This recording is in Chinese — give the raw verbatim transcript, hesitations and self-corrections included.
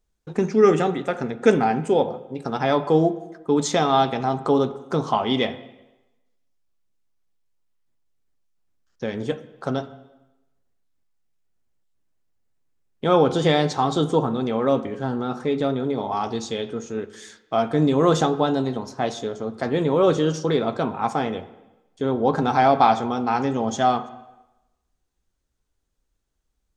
跟猪肉相比，它可能更难做吧，你可能还要勾勾芡啊，给它勾的更好一点。对，你就可能，因为我之前尝试做很多牛肉，比如说什么黑椒牛柳啊这些，就是呃跟牛肉相关的那种菜系的时候，感觉牛肉其实处理的更麻烦一点。就是我可能还要把什么拿那种像